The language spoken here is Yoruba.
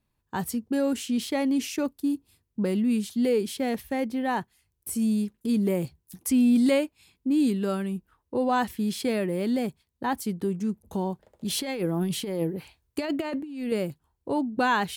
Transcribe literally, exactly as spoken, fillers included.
àti pé ó ṣiṣẹ́ ní ṣókí pẹ̀lú ilé-iṣẹ́ Federal ti ilẹ̀ ti ilé ní Ìlọrin, ó wá fi iṣẹ́ rẹ̀ lẹ̀ láti dojú kọ iṣẹ́ ìránṣẹ́ rẹ̀. Gẹ́gẹ́ bí rẹ̀, ó gba àṣẹ